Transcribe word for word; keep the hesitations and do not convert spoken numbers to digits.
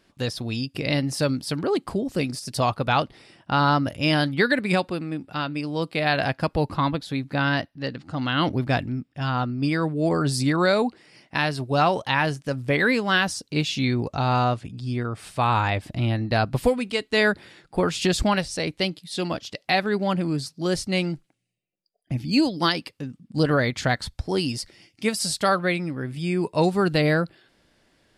this week and some some really cool things to talk about. Um, and you're going to be helping me, uh, me look at a couple of comics we've got that have come out. We've got uh, Mirror War Zero, as well as the very last issue of Year five. And uh, before we get there, of course, just want to say thank you so much to everyone who is listening. If you like Literary Treks, please give us a star rating and review over there